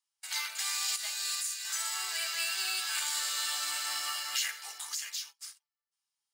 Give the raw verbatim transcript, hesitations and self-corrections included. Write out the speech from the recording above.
J'aime beaucoup cette chanson.